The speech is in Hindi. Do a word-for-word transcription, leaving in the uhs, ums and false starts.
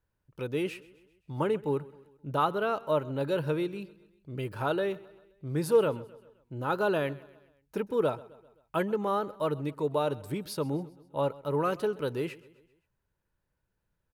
प्रदेश, मणिपुर, दादरा और नगर हवेली, मेघालय, मिज़ोरम, नगालैंड, त्रिपुरा, अंडमान और निकोबार द्वीप समूह और अरुणाचल प्रदेश